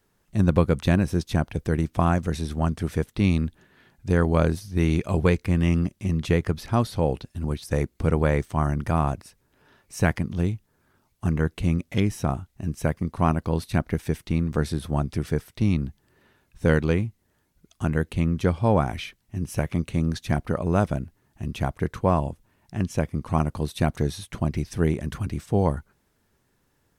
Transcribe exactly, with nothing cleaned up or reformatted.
In the book of Genesis, chapter thirty-five, verses one through fifteen, there was the awakening in Jacob's household in which they put away foreign gods. Secondly, under King Asa in Second Chronicles chapter fifteen, verses one through fifteen. Thirdly, under King Jehoash in Second Kings chapter eleven and chapter twelve, and Second Chronicles chapters twenty-three and twenty-four.